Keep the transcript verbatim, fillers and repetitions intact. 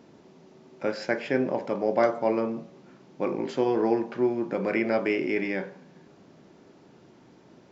A section of the Mobile Column will also roll through the Marina Bay area.